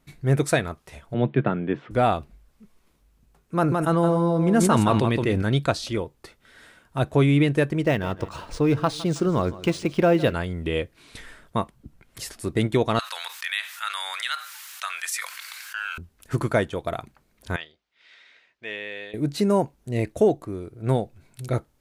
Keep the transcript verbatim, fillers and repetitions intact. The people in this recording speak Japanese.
めんどくさいなって思ってたんですが、まあ、まあ、あのー、皆さんまとめて何かしようって、あ、こういうイベントやってみたいなとか、そういう発信するのは決して嫌いじゃないんで、まあ、一つ勉強かなと思ってね、あのー、担ったんですよ。うん、副会長から。はい。で、うちの、ね、校区の学